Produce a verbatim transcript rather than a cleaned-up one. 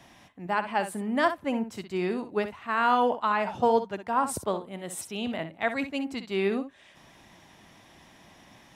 And that has nothing to do with how I hold the gospel in esteem and everything to do